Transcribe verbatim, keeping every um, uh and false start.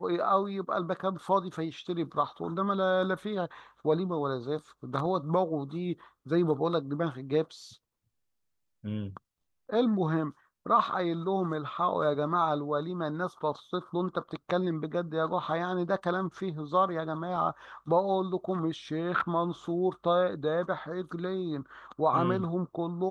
او يبقى المكان فاضي فيشتري براحته، انما لا لا فيها وليمه ولا زاف، ده هو دماغه دي زي ما بقول لك دماغ جابس. امم. المهم، راح قايل لهم الحقوا يا جماعه الوليمه. الناس بصت له، انت بتتكلم بجد يا جحا؟ يعني ده كلام فيه هزار يا جماعه؟ بقول لكم الشيخ منصور طا- ذابح عجلين امم. وعاملهم كلهم